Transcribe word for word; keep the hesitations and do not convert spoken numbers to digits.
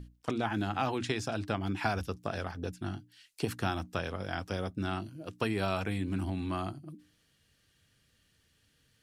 طلعنا أول شيء سألتهم عن حالة الطائرة حقتنا، كيف كانت الطائرة، يعني طائرتنا الطيارين منهم